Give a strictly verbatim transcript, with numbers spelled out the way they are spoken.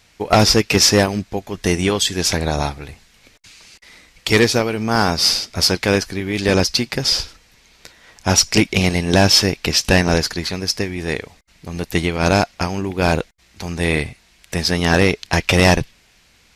hace que sea un poco tedioso y desagradable. ¿Quieres saber más acerca de escribirle a las chicas? Haz clic en el enlace que está en la descripción de este video, donde te llevará a un lugar donde te enseñaré a crear